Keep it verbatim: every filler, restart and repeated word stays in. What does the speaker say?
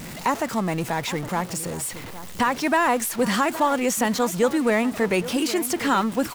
ethical manufacturing practices. Pack your bags with high-quality essentials you'll be wearing for vacations to come with